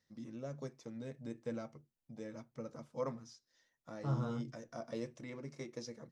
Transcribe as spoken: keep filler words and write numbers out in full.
vi la cuestión de, de, de la, de las plataformas. Ajá. Hay, hay, hay streamers que, que se cambian